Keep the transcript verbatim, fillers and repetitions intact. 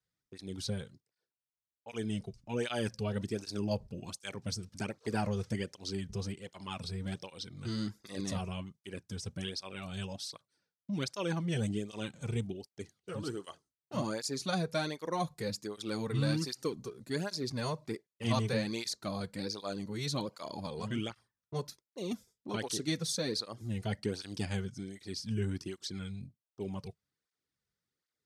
Siis niinku se oli, niinku, oli ajettu aika pitkälti sinne loppuun asti ja rupesi, että pitää, pitää ruveta tekemään tommosia tosi epämääräisiä vetoja sinne, mm, että niin, saadaan niin. pidettyä sitä pelisarjaa elossa. Mun mielestä oli ihan mielenkiintoinen rebootti. Se oli hyvä. No ja siis lähdetään niinku rohkeasti uusille urille. Mm. Siis tu, tu, kyllähän siis ne otti Ei hateen niinku... niskaa oikein sellainen niinku isolla kauhalla. Kyllä. Mut niin, lopussa kaikki, kiitos seisoo. Niin, kaikki on siis mikä helvetin siis lyhythiuksinen tummatukka.